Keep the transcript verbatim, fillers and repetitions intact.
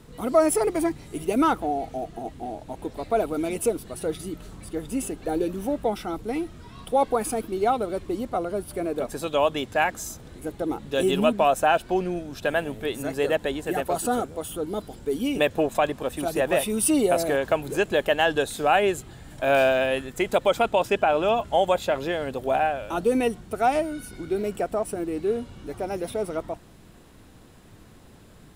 On n'a pas nécessairement besoin. Évidemment qu'on ne coupera pas la voie maritime, c'est pas ça que je dis. Ce que je dis, c'est que dans le nouveau pont Champlain, trois virgule cinq milliards devraient être payés par le reste du Canada. C'est ça, d'avoir des taxes, Exactement. De, des droits nous, de passage pour nous, justement, nous, nous aider à payer cette infrastructure. Pas seulement pour payer. Mais pour faire des profits faire aussi des avec. Profits aussi, Parce euh... que, comme vous dites, le canal de Suez, euh, tu n'as pas le choix de passer par là, on va te charger un droit. Euh... En deux mille treize ou deux mille quatorze, c'est un des deux, le canal de Suez rapporte